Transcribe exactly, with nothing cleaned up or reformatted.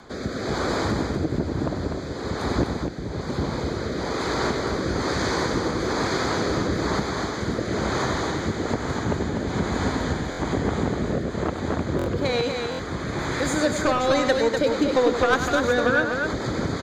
Okay, this is a trolley that will take people across the river.